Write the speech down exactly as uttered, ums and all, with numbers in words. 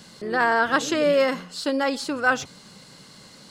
La rachée senaille sauvage.